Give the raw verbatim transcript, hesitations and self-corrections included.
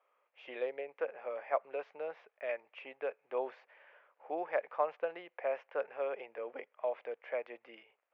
She lamented her helplessness and chided those who had constantly pestered her in the wake of the tragedy.